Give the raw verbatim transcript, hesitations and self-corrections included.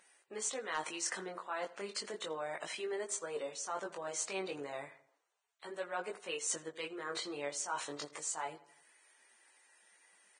Mister Matthews, coming quietly to the door a few minutes later, saw the boy standing there, and the rugged face of the big mountaineer softened at the sight.